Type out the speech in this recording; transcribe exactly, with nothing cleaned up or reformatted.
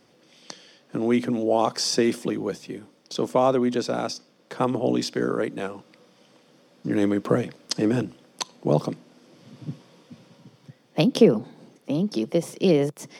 and we can walk safely with you. So, Father, we just ask, come, Holy Spirit, right now. In your name we pray. Amen. Welcome. Thank you. Thank you. This is